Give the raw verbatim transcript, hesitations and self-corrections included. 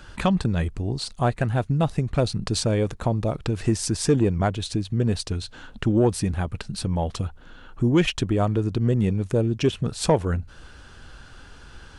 Come to Naples, I can have nothing pleasant to say of the conduct of His Sicilian Majesty's ministers towards the inhabitants of Malta, who wish to be under the dominion of their legitimate sovereign.